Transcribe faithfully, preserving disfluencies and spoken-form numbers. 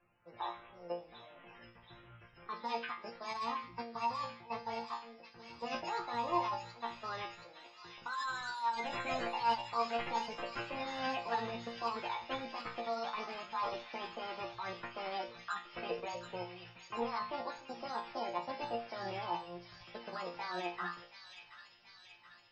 嗯，啊，所以他你回来了，你回来了，你回来了，你不要等我他多一次。Ah, this is an oversimplification when we performed at Film Festival and we decided to create it on stage after it breaking. And yeah, I think that's the thing I think. I think it is so new. It went down it after.